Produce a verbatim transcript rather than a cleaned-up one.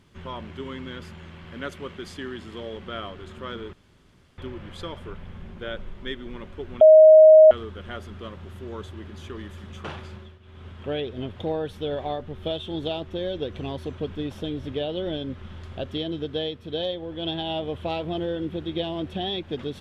problem doing this, and that's what this series is all about, is try to do it yourselfer that maybe want to put one together that hasn't done it before, so we can show you a few tricks. Great, and of course there are professionals out there that can also put these things together, and at the end of the day today we're going to have a five hundred fifty gallon tank that this